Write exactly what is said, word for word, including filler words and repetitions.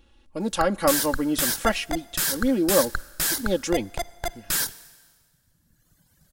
When the time comes, I'll bring you some fresh meat. I really will. Give me a drink. Yeah.